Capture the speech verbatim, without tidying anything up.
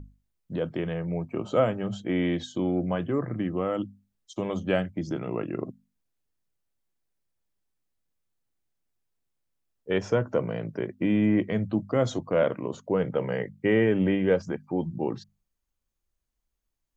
ya tiene muchos años y su mayor rival son los Yankees de Nueva York. Exactamente. Y en tu caso, Carlos, cuéntame, ¿qué ligas de fútbol?